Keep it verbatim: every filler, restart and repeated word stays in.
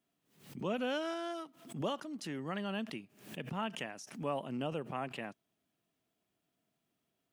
What up? Welcome to Running on Empty, a podcast. Well, another podcast.